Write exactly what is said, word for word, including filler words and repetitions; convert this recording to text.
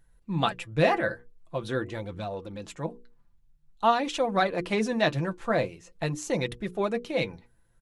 Much better, observed young Avella the minstrel. I shall write a canzonet in her praise, and sing it before the king.